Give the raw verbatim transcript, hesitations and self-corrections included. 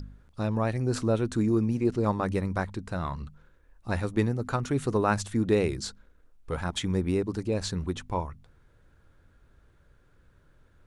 I am writing this letter to you immediately on my getting back to town. I have been in the country for the last few days. Perhaps you may be able to guess in which part.